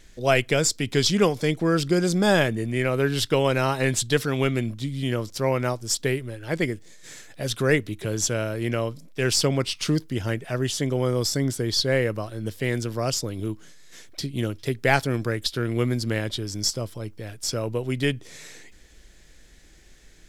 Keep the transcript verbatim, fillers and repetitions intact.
like us because you don't think we're as good as men. And, you know, they're just going out, and it's different women, you know, throwing out the statement. I think it, that's great because, uh, you know, there's so much truth behind every single one of those things they say about, and the fans of wrestling who, to, you know, take bathroom breaks during women's matches and stuff like that. So, but we did,